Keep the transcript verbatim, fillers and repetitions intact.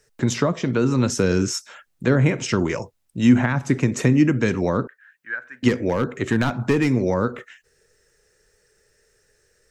Construction businesses, they're a hamster wheel. You have to continue to bid work. You have to get work. If you're not bidding work,